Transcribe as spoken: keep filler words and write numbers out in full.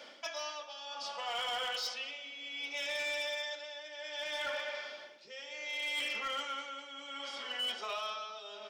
Came through, through the